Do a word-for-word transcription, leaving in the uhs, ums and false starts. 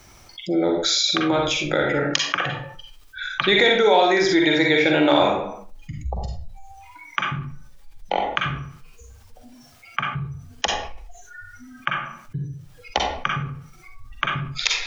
Looks much better. You can do all these beautification and all.